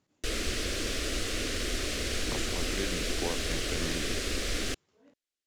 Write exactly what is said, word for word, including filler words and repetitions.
посмотреть бесплатные комедии